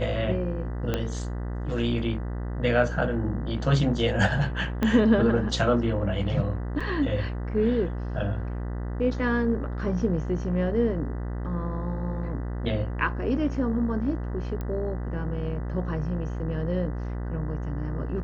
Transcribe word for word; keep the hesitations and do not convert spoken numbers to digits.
네. 그 우리 우리 내가 사는 이 도심지에는 그거는 작은 비용은 아니네요. 네. 그 어. 일단 관심 있으시면은 어, 예. 아까 일일 체험 한번 해보시고 그다음에 더 관심 있으면은 그런 거 있잖아요. 뭐